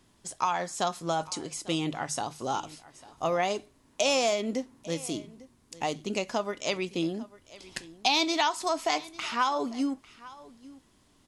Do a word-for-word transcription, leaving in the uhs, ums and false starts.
our self-love to expand our self-love. All right. And let's see. I think I covered everything. And it also affects how you